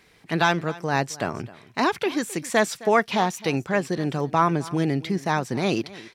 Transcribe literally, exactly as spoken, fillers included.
And I'm Brooke Gladstone. After his success forecasting President Obama's win in two thousand eight,